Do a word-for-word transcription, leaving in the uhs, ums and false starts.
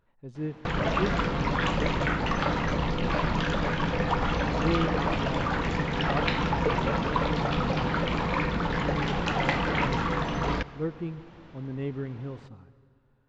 Also ich, lurking on the neighboring hillside.